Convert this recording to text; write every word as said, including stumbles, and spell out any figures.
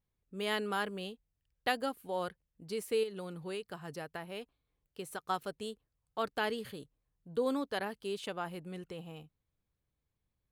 Myanmar میں tug of war جسے loan ہوئے کہا جاتا ہے کہ ثقافتی اور تاریخی دونوں طرح کے شواہد ملتے ہیں۔